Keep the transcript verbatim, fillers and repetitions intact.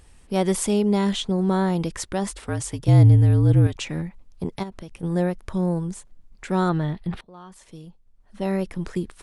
We had the same national mind expressed for us again in their literature, in epic and lyric poems, drama and philosophy, a very complete